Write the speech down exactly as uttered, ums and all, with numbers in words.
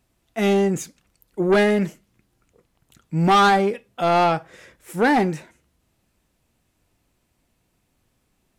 And when my uh, friend